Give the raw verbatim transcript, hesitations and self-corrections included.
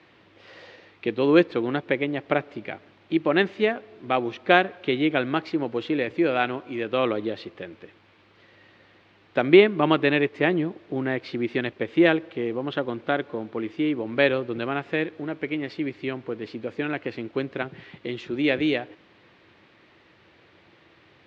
Que todo esto, con unas pequeñas prácticas y ponencias, va a buscar que llegue al máximo posible de ciudadanos y de todos los allí asistentes. También vamos a tener este año una exhibición especial que vamos a contar con policía y bomberos, donde van a hacer una pequeña exhibición pues, de situaciones en las que se encuentran en su día a día.